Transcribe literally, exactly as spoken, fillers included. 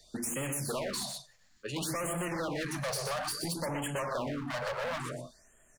oitocentos graus, a gente faz o melhoramento das placas, principalmente placa um e placa nove,